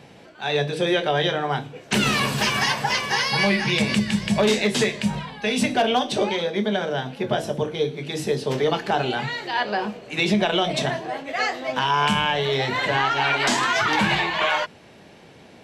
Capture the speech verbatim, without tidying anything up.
Ah, ya, entonces diga caballero nomás. Muy bien. Oye, este, ¿te dicen Carloncho o qué? Dime la verdad. ¿Qué pasa? ¿Por qué? ¿Qué, qué es eso? ¿Te llamas Carla? Carla. ¿Y te dicen Carloncha? Ahí está, Carlonchita.